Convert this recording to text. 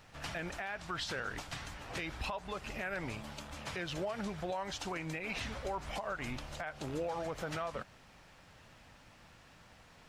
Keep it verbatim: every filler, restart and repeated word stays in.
An adversary, a public enemy, is one who belongs to a nation or party at war with another.